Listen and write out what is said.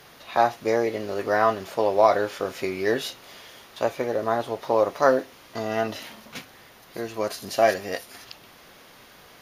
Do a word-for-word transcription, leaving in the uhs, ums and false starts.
half buried into the ground and full of water for a few years. So I figured I might as well pull it apart, and here's what's inside of it.